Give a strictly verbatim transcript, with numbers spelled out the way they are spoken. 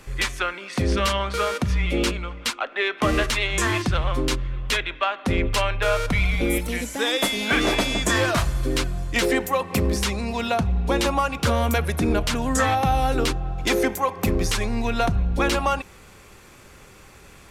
It's an easy song, something. I did on the T V song. Get the body on the beat. Say yeah. If you broke, you be singular. When the money come, everything na plural. If you broke, you be singular. When the money